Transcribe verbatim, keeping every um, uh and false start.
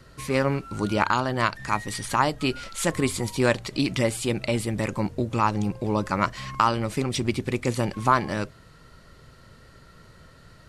Film Woodya Allena Cafe Society sa Kristen Stewart i Jesseom Eisenbergom u glavnim ulogama. Allenov film će biti prikazan van